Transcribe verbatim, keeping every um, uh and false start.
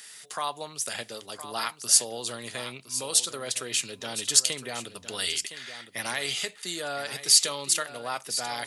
problems that had to like lap the souls or anything. Most of the restoration had done, it just came down to the blade. And I hit the uh, hit the stone starting to lap the back,